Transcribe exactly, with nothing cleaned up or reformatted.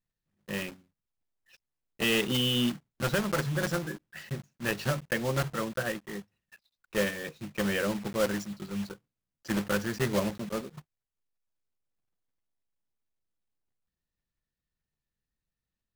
Eh, eh, y no sé, me pareció interesante. De hecho, tengo unas preguntas ahí que, que, que me dieron un poco de risa, entonces no sé. Si te parece, si jugamos un rato.